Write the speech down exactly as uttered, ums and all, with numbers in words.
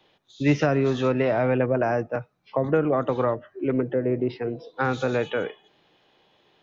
These are usually available as the Coverdell Autograph Limited Editions and the latter.